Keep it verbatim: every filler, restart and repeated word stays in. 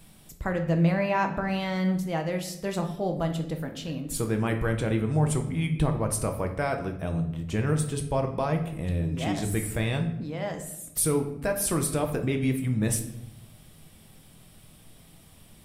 It's part of the Marriott brand. Yeah, there's there's a whole bunch of different chains. So they might branch out even more. So you talk about stuff like that. Like Ellen DeGeneres just bought a bike, and yes. she's a big fan. Yes. So that's sort of stuff that maybe if you missed